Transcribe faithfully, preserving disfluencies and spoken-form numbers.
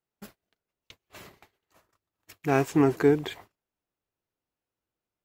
That's not good.